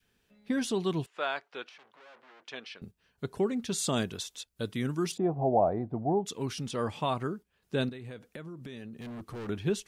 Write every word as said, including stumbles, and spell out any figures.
Here's a little fact that should grab your attention. According to scientists at the University of Hawaii, the world's oceans are hotter than they have ever been in recorded history.